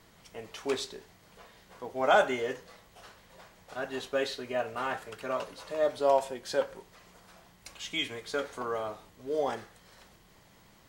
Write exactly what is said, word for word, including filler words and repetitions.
and twist it. But what I did, I just basically got a knife and cut all these tabs off except, excuse me, except for uh, one.